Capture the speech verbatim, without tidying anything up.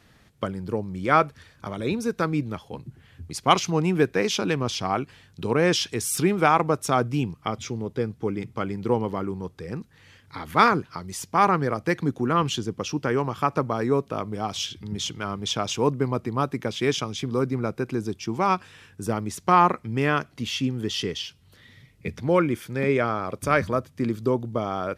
פלינדרום מיד, אבל האם זה תמיד נכון? מספר שמונים ותשע למשל דורש עשרים וארבעה צעדים עד שהוא נותן פלינדרום, אבל הוא נותן, אבל המספר המרתק מכולם, שזה פשוט היום אחת הבעיות המשעשעות במתמטיקה, שיש אנשים לא יודעים לתת לזה תשובה, זה המספר מאה תשעים ושש. אתמול לפני ההרצאה החלטתי לבדוק